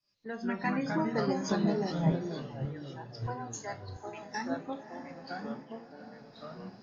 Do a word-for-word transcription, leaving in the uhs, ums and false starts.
Los mecanismos de elección de la raíz pueden ser mecánicos o mecánicos.